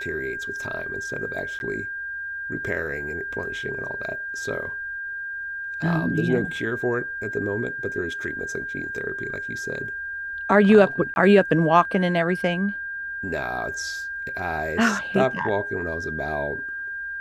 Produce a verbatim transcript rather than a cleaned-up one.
deteriorates with time instead of actually repairing and replenishing and all that. So um, oh, there's no cure for it at the moment, but there is treatments like gene therapy, like you said. Are you um, up? Are you up and walking and everything? No, it's I oh, stopped I walking when I was about